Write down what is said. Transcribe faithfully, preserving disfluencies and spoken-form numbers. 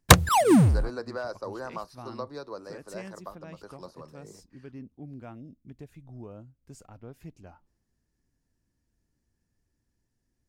الموزاريلا دي بقى اسويها مع الصوص الابيض ولا ايه في الاخر بعد ما تخلص ولا ايه؟ über den Umgang mit der Figur des Adolf Hitler.